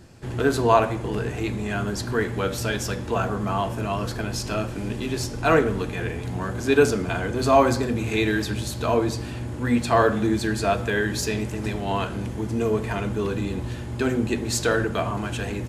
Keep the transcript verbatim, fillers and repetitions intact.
There's a lot of people that hate me on these great websites like Blabbermouth and all this kind of stuff, and you just, I don't even look at it anymore because it doesn't matter. There's always going to be haters. There's just always retard losers out there who say anything they want and with no accountability, and don't even get me started about how much I hate